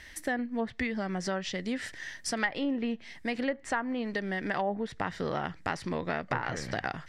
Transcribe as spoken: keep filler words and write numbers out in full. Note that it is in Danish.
Vores by hedder Mazar Sharif, som er egentlig, man kan lidt sammenligne det med, med Aarhus, bare federe, bare smukkere, bare okay. større.